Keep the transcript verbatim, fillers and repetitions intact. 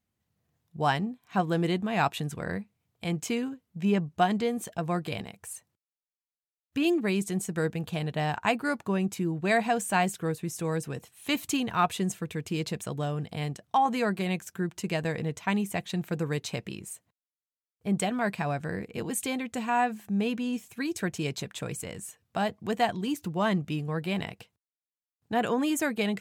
One, how limited my options were, and two, the abundance of organics. Being raised in suburban Canada, I grew up going to warehouse-sized grocery stores with fifteen options for tortilla chips alone and all the organics grouped together in a tiny section for the rich hippies. In Denmark, however, it was standard to have maybe three tortilla chip choices, but with at least one being organic. Not only is organic